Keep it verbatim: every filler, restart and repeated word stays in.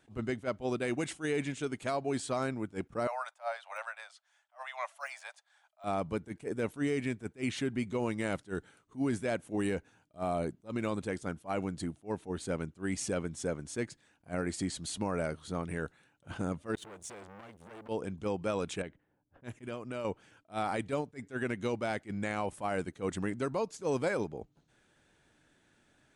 Big Fat Poll today. Which free agent should the Cowboys sign? Would they prioritize, whatever it is, however you want to phrase it? Uh, but the the free agent that they should be going after, who is that for you? Uh, let me know on the text line, five one two, four four seven, three seven seven six. I already see some smart ass on here. Uh, first one says Mike Vrabel and Bill Belichick. I don't know. Uh, I don't think they're going to go back and now fire the coach. They're both still available.